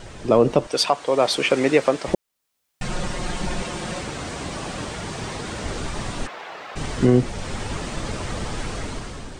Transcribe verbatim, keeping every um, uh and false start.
لو انت بتصحى بتقعد على السوشيال ميديا فانت فوق. مم.